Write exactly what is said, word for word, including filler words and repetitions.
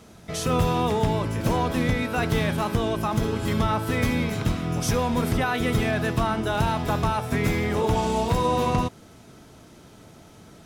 Και ό,τι είδα και θα δω θα μου έχει μάθει πως η ομορφιά γεννιέται πάντα απ' τα πάθη.